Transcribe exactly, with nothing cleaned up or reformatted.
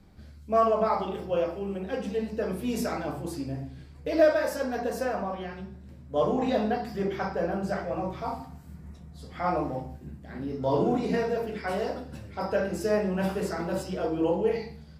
مر بعض الإخوة يقول من أجل التنفيس عن أنفسنا إلا بأس أن نتسامر، يعني ضروري أن نكذب حتى نمزح ونضحك؟ سبحان الله، يعني ضروري هذا في الحياة حتى الإنسان ينفس عن نفسه أو يروح؟